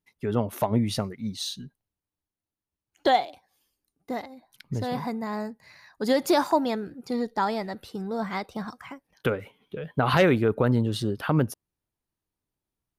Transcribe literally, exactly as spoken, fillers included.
有这种防御上的意识。对对，所以很难。我觉得这后面就是导演的评论还是挺好看的。对对，然后还有一个关键就是他们